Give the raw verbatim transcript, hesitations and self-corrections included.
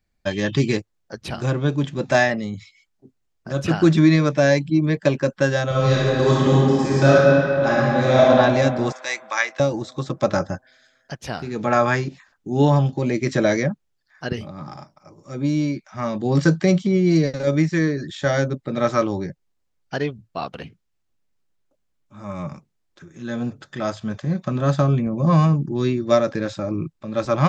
आ गया, ठीक है। अच्छा। घर पे कुछ बताया नहीं। घर पे अच्छा। कुछ भी नहीं बताया कि मैं कलकत्ता जा रहा हूँ, या फिर दोस्त लोग के साथ प्लानिंग वगैरह बना लिया। दोस्त का एक भाई था, उसको सब पता था। अच्छा। ठीक है, बड़ा भाई। वो हमको लेके चला गया। अरे। आ, अभी हाँ, बोल सकते हैं कि अभी से शायद पंद्रह साल हो गए। अरे बाप रे। हाँ, तो इलेवेंथ क्लास में थे, पंद्रह साल नहीं होगा, हाँ वही बारह तेरह साल, पंद्रह साल, हाँ